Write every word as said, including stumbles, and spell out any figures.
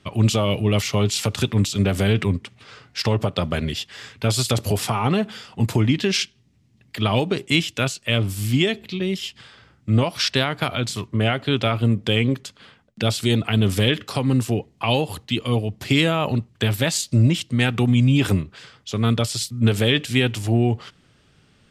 unser Olaf Scholz vertritt uns in der Welt und stolpert dabei nicht. Das ist das Profane. Und politisch glaube ich, dass er wirklich noch stärker als Merkel darin denkt, dass wir in eine Welt kommen, wo auch die Europäer und der Westen nicht mehr dominieren, sondern dass es eine Welt wird, wo